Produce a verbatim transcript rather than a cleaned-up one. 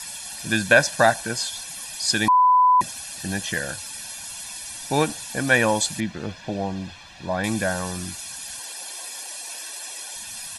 It is best practice sitting in a chair, but it may also be performed lying down